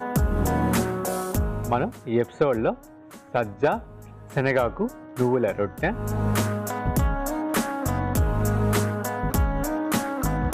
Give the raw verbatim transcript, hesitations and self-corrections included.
మనం ఈ ఎపిసోడ్లో సజ్జ శనగాకు నువ్వుల రొట్టె